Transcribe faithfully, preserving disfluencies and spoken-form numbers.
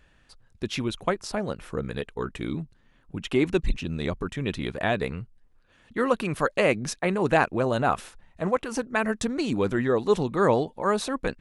that she was quite silent for a minute or two, which gave the pigeon the opportunity of adding, "You're looking for eggs, I know that well enough, and what does it matter to me whether you're a little girl or a serpent?"